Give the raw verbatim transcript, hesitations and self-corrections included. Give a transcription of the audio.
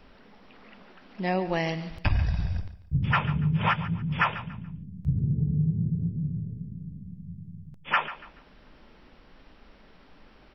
Know when.